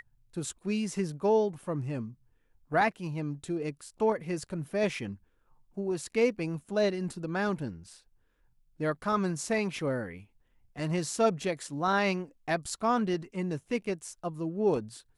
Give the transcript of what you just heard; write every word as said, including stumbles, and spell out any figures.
to squeeze his gold from him, racking him to extort his confession, who escaping fled into the mountains, their common sanctuary, and his subjects lying absconded in the thickets of the woods,